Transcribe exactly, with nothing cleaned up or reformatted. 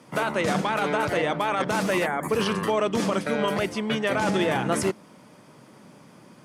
Датая, бородатая, бородатая, брыжет в бороду парфюмом этим меня радуя.